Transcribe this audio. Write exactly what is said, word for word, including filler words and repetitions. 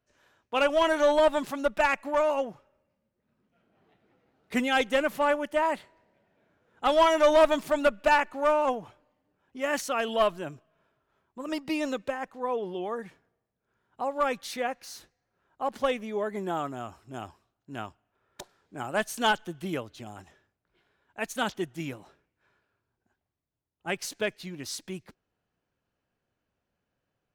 But I wanted to love him from the back row. Can you identify with that? I wanted to love him from the back row. Yes, I loved him. Well, let me be in the back row, Lord. I'll write checks. I'll play the organ. No, no, no, no. No, that's not the deal, John. That's not the deal. I expect you to speak